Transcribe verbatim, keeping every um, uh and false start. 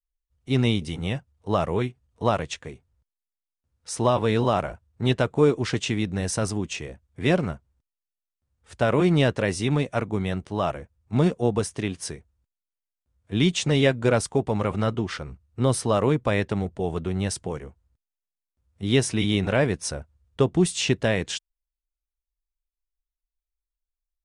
И наедине, Ларой, Ларочкой. Слава и Лара — не такое уж очевидное созвучие, верно? Второй неотразимый аргумент Лары — мы оба стрельцы. Лично я к гороскопам равнодушен, но с Ларой по этому поводу не спорю. Если ей нравится, то пусть считает, что